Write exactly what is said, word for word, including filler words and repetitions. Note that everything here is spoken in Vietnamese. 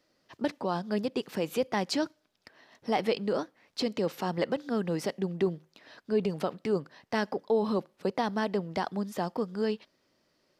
Bất quá ngươi nhất định phải giết ta trước. Lại vậy nữa, Trương Tiểu Phàm lại bất ngờ nổi giận đùng đùng. Ngươi đừng vọng tưởng ta cũng ô hợp với tà ma đồng đạo môn giáo của ngươi.